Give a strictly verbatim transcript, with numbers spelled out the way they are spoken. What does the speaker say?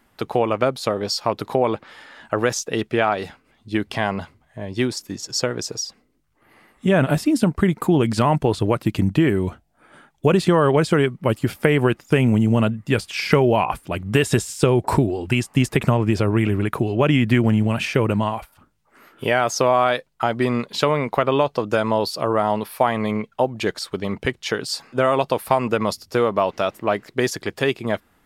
to call a web service, how to call a REST A P I, you can uh, use these services. Yeah, and I've seen some pretty cool examples of what you can do. What is your what is sort of like your favorite thing when you want to just show off? Like, this is so cool. These these technologies are really, really cool. What do you do when you want to show them off? Yeah, so I, I've been showing quite a lot of demos around finding objects within pictures. There are a lot of fun demos to do about that, like basically taking a